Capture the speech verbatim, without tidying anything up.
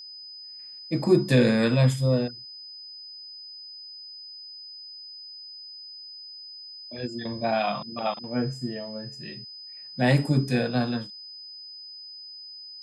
Écoute, euh, là, je dois... Vas-y, on va, on va, on va essayer, on va essayer. Bah, écoute, euh, là, là,